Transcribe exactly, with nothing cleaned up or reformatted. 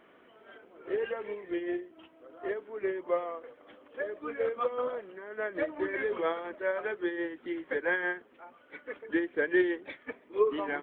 Edabube, Ebuleba, Ebuleba, Nana, Nikeleba, Tarabe, Titana, Desane,